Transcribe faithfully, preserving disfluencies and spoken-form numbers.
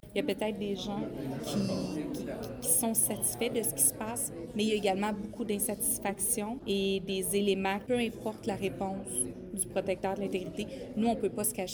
Il y a peut-être des gens qui, qui, qui sont satisfaits de ce qui se passe, mais il y a également beaucoup d'insatisfaction et des éléments, peu importe la réponse du protecteur de l'intégrité. Nous, on ne peut pas se cacher